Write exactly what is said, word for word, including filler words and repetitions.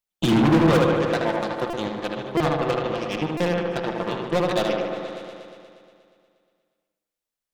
Inguruko erretetako kantotien berriko antolatu zirupe eta produktuak erabili.